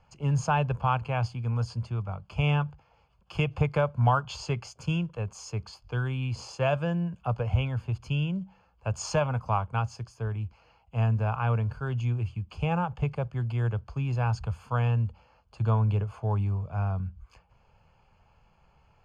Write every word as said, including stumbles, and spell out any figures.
Inside the podcast, you can listen to about camp. Kit pickup March sixteenth at six thirty-seven up at Hangar fifteen. That's seven o'clock, not six thirty. And uh, I would encourage you, if you cannot pick up your gear, to please ask a friend to go and get it for you. Um,